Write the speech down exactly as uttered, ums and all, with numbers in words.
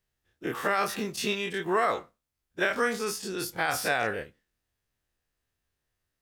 The crowds continue to grow. That brings us to this past Saturday.